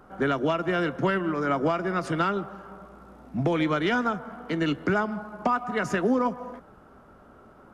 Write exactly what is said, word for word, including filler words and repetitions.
de la Guardia del Pueblo, de la Guardia Nacional Bolivariana, en el Plan Patria Seguro,